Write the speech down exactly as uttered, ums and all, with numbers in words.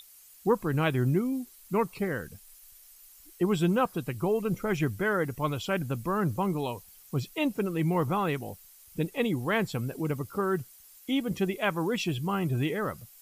Werper neither knew nor cared. It was enough that the golden treasure buried upon the site of the burned bungalow was infinitely more valuable than any ransom that would have occurred even to the avaricious mind of the Arab.